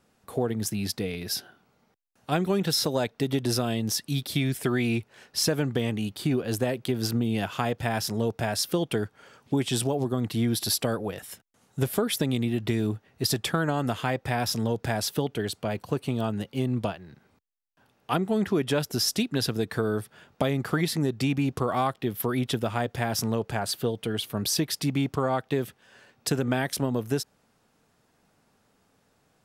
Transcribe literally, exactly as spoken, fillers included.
recordings these days. I'm going to select DigiDesign's E Q three seven band E Q, as that gives me a high pass and low pass filter, which is what we're going to use to start with. The first thing you need to do is to turn on the high pass and low pass filters by clicking on the In button. I'm going to adjust the steepness of the curve by increasing the dB per octave for each of the high pass and low pass filters from six dB per octave to the maximum of this.